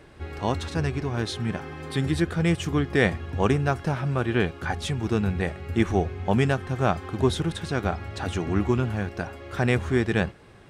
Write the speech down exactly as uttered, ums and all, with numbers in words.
더 찾아내기도 하였습니다. 징기즈칸이 죽을 때 어린 낙타 한 마리를 같이 묻었는데 이후 어미 낙타가 그곳으로 찾아가 자주 울고는 하였다. 칸의 후예들은